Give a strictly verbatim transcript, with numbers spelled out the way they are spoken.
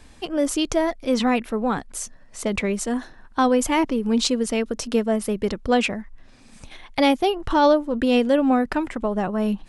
Lisita is right for once, said Teresa, always happy when she was able to give us a bit of pleasure. And I think Paula will be a little more comfortable that way.